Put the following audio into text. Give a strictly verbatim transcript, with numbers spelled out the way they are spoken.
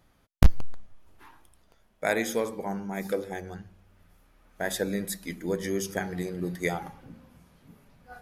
Parrish was born Michael Hyman Pashalinski to a Jewish family in Lithuania.